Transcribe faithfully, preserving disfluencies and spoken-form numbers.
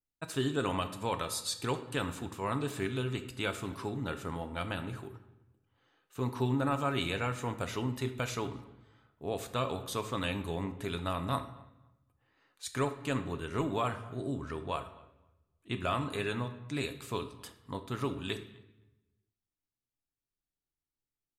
Jag tvivel om att vardagsskrocken fortfarande fyller viktiga funktioner för många människor. Funktionerna varierar från person till person och ofta också från en gång till en annan. Skrocken både roar och oroar. Ibland är det något lekfullt, något roligt.